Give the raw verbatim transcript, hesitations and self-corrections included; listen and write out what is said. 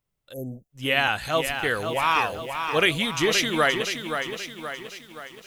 And yeah, healthcare. Yeah, healthcare. Wow. wow. What a huge wow. issue, what a huge right, issue right, issue right, issue right, issue right.